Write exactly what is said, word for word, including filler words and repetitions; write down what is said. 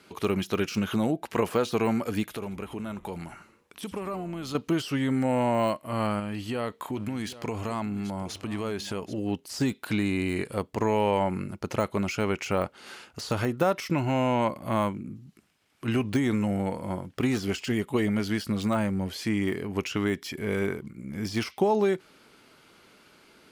доктором історичних наук, професором Віктором Брехуненком. Цю програму ми записуємо як одну із програм, сподіваюся, у циклі про Петра Конашевича Сагайдачного, людину, прізвище якої ми, звісно, знаємо всі, вочевидь, зі школи.